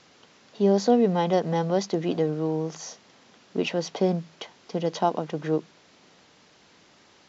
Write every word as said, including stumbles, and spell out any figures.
he also reminded members to read the rules which was pinned to the top of the group